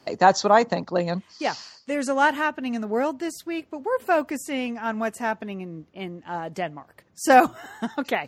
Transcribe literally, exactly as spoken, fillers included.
That's what I think, Lian. Yeah. There's a lot happening in the world this week, but we're focusing on what's happening in, in uh, Denmark. So, okay.